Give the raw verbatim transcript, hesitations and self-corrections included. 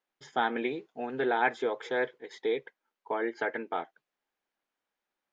His family owned the large Yorkshire estate called Sutton Park.